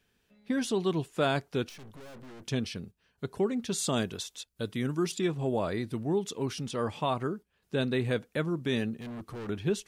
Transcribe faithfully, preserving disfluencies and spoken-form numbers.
Here's a little fact that should grab your attention. According to scientists at the University of Hawaii, the world's oceans are hotter than they have ever been in recorded history.